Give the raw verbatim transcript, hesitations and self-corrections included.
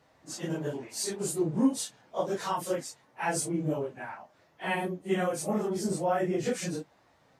in the Middle East. It was the root of the conflict as we know it now. And, you know, it's one of the reasons why the Egyptians